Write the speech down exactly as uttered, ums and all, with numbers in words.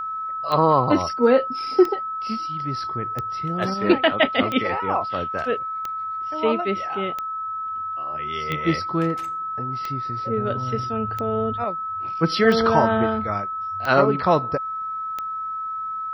Oh. Biscuit. Dizzy Biscuit, Attila. That's it. I'll, I'll get yeah. the upside that. Sea Biscuit. Oh, yeah. Sea Biscuit. Let me see if there's another one. What's this one called? Oh. What's yours uh, called, Big God? Um, Probably called...